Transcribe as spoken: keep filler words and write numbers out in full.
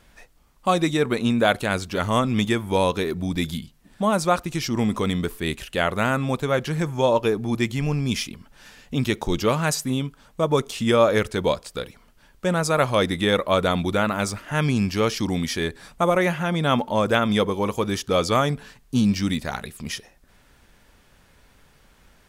هایدگر به این درک از جهان میگه واقع بودگی. ما از وقتی که شروع میکنیم به فکر کردن متوجه واقع بودگیمون میشیم، اینکه کجا هستیم و با کیا ارتباط داریم. به نظر هایدگر آدم بودن از همین جا شروع میشه و برای همینم آدم یا به قول خودش دازاین اینجوری تعریف میشه.